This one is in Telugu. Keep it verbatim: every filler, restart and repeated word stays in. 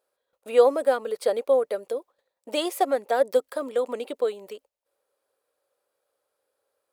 వ్యోమగాములు చనిపోవటంతో దేశమంతా దుఃఖంలో మునిగిపోయింది.